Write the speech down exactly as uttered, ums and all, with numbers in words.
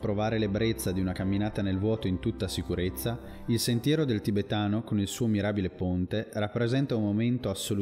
provare l'ebbrezza di una camminata nel vuoto in tutta sicurezza, il sentiero del tibetano con il suo mirabile ponte rappresenta un momento assolutamente